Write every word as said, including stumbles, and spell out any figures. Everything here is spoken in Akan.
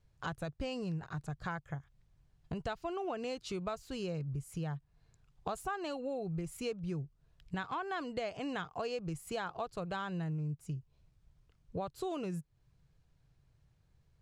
atapenyin atakakra. Ntafo no wɔ n'ekyirba so yɛ besia. Ɔsane wo besia bio, na ɔnam dɛ nna ɔyɛ besia a ɔtɔdo anan nti. Wɔtoo no